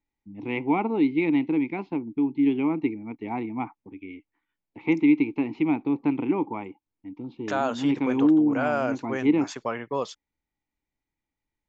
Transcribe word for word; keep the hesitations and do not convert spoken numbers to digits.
Me resguardo y llegan a entrar a mi casa, me pego un tiro yo antes que me mate a alguien más, porque la gente, viste, que está encima, todos están re locos ahí. Entonces, Claro, no sí, le te cabe pueden uno, torturar, uno te pueden cualquiera. hacer cualquier cosa.